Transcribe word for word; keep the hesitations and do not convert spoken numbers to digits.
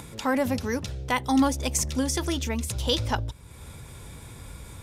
Part of a group that almost exclusively drinks K-Cup.